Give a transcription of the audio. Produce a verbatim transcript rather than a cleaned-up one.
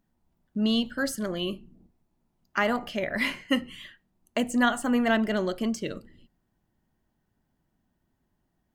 Me personally, I don't care. It's not something that I'm going to look into.